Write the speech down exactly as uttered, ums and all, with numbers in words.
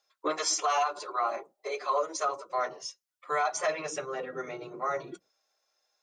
When the Slavs arrived, they called themselves the Varnes, perhaps having assimilated remaining Varni.